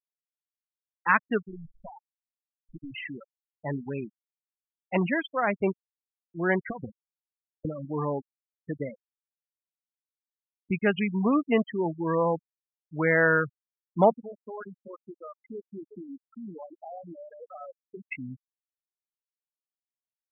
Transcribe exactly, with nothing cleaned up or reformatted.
Actively sought, to be sure, and wait. And here's where I think we're in trouble in our world today. Because we've moved into a world where multiple authority sources are appealed to and true on all manner of issues.